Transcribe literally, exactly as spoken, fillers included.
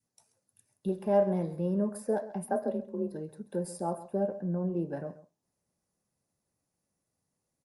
Il kernel Linux è stato ripulito di tutto il software non libero.